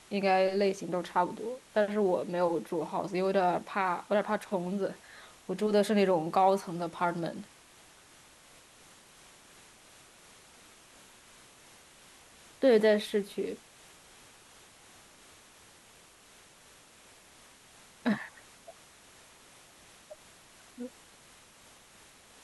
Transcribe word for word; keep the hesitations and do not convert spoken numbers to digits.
应该类型都差不多。但是我没有住 house，因为有点怕，有点怕虫子。我住的是那种高层的 apartment。对，在市区。